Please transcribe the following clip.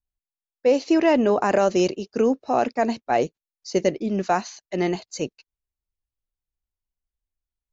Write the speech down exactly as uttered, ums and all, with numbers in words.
Beth yw'r enw a roddir i grŵp o organebau sydd yn unfath yn enetig?